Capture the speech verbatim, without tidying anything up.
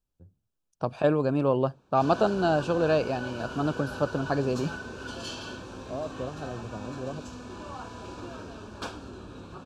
طب حلو جميل والله، ده عامة شغل رايق يعني، اتمنى اكون استفدت من حاجة زي دي. اه بصراحه لو كان عندي راحه